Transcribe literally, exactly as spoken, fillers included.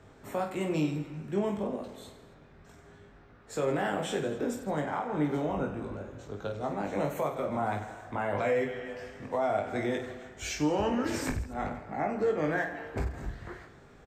fucking knee doing pull-ups. So now, shit, at this point, I don't even want to do legs because I'm not gonna fuck up my my leg. Why? To get stronger? Nah, I'm good on that.